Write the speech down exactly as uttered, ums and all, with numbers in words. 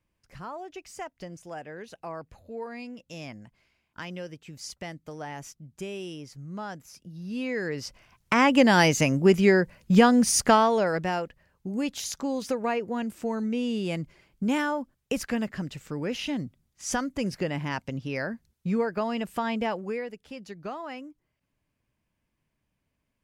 College acceptance letters are pouring in. I know that you've spent the last days, months, years agonizing with your young scholar about which school's the right one for me, and now it's going to come to fruition. Something's going to happen here. You are going to find out where the kids are going.